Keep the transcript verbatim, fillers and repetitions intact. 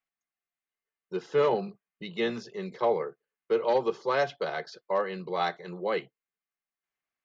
The film begins in color, but all the flashbacks are in black and white.